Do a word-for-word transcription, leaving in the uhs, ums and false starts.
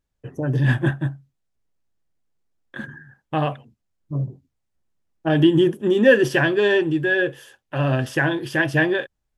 真的。啊，嗯啊，你你你那想一个你的呃，想想想一个